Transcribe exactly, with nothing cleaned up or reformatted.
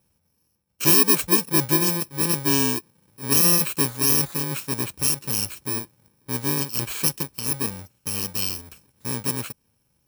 So this week we're doing one of the last of rare things for this podcast. We're, we're doing a second album by a band.